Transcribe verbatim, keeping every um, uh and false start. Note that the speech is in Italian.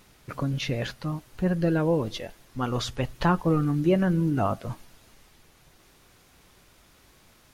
Al concerto perde la voce, ma lo spettacolo non viene annullato.